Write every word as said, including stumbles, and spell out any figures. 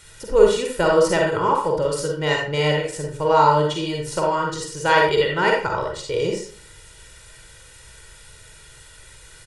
Suppose you fellows have an awful dose of mathematics and philology and so on, just as I did in my college days.